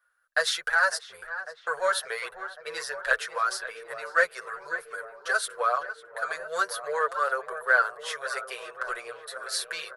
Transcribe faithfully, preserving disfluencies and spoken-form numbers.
As she passed me, her horse made, in his impetuosity, an irregular movement, just while, coming once more upon open ground, she was again putting him to his speed.